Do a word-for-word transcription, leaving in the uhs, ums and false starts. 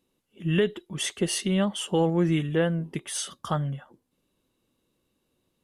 Yella-d uskasi sɣur wid yellan deg tzeɣɣa-nni.